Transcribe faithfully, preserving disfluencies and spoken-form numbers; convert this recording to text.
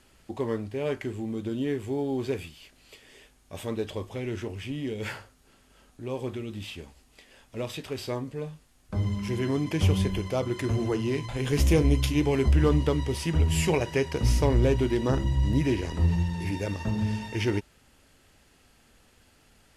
aux commentaires et que vous me donniez vos avis, afin d'être prêt le jour J euh, lors de l'audition. Alors c'est très simple, je vais monter sur cette table que vous voyez et rester en équilibre le plus longtemps possible sur la tête sans l'aide des mains ni des jambes, évidemment. Et je vais